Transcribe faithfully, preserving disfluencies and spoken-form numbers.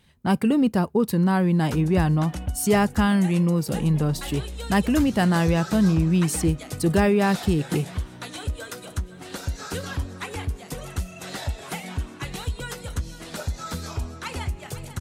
na kilomita otu narị na iri anọ si aka nri n'ụzọ indọstrị na kilomita narị atọ na iri ise tụgharịa aka ekpe.